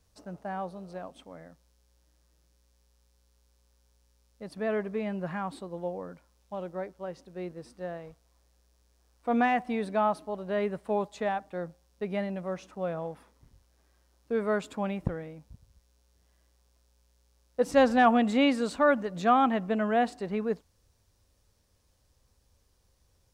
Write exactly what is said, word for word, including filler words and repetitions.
than thousands elsewhere. It's better to be in the house of the Lord. What a great place to be this day. From Matthew's Gospel today, the fourth chapter, beginning in verse twelve through verse twenty-three. It says, "Now when Jesus heard that John had been arrested, he withdrew